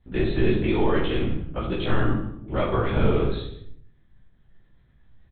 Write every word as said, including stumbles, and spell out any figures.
This is the origin of the term rubber hose.